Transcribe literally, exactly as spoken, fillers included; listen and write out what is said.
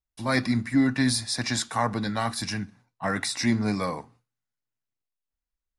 Light impurities such as carbon and oxygen are extremely low.